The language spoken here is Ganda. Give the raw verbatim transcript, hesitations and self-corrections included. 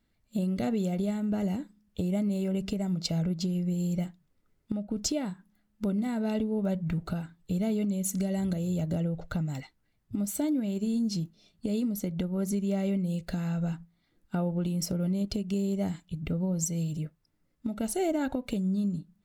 Engabi yali ambala era neeyolekera mu kyalo gy'ebeera. Mu kutya bonna abaaliwo badduka era yo n'esigala nga yeeyagala okukamala. Mu ssanyu eringi yayimusa eddoboozi lyayo n'ekaaba. Awo buli nsolo n'etegeera eddoboozi eryo. Mu kaseera ako kennyini